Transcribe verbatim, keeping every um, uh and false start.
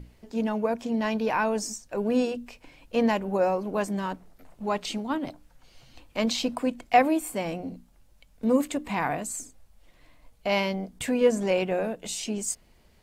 You know, working ninety hours a week in that world was not what she wanted. And she quit everything, moved to Paris, and two years later, she's